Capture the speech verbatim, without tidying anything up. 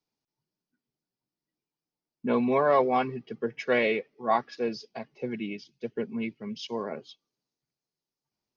Nomura wanted to portray Roxas activities differently from Sora's.